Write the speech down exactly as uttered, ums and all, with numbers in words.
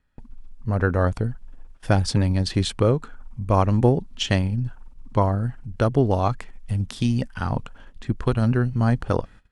muttered Arthur, fastening as he spoke, bottom bolt, chain, bar, double lock, and key out to put under my pillow.